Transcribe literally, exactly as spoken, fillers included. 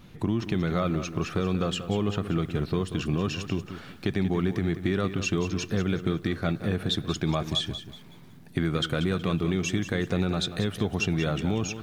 μικρούς και μεγάλους, προσφέροντας όλος αφιλοκερδός τις γνώσεις του και την πολύτιμη πείρα του σε όσους έβλεπε ότι είχαν έφεση προς τη μάθηση. Η διδασκαλία του Αντωνίου Σύρκα ήταν ένας εύστοχος συνδυασμός